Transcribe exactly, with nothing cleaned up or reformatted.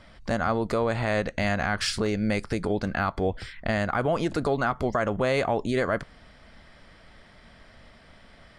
then I will go ahead and actually make the golden apple. And I won't eat the golden apple right away. I'll eat it right